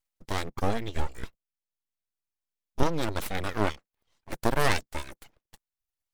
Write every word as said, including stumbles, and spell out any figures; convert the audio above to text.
Pankoin juna. Ongelma siinä on, että raiteet